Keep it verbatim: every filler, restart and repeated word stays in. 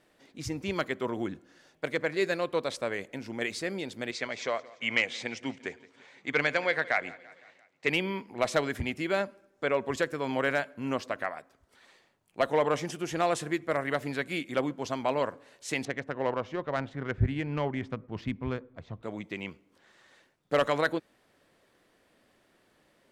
I sentim aquest orgull, perquè per Lleida no tot està bé, ens ho mereixem i ens mereixem això i més, sens dubte. I permeteu-me que acabi. Tenim la seu definitiva, però el projecte del Morera no està acabat. La col·laboració institucional ha servit per arribar fins aquí i la vull posar en valor. Sense aquesta col·laboració, que abans s'hi referien, no hauria estat possible això que avui tenim. Però caldrà